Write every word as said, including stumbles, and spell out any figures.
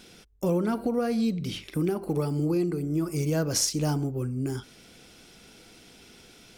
Olunaku lwa Yidi lunaku lwa muwendo nnyo eri abasiraamu bonna.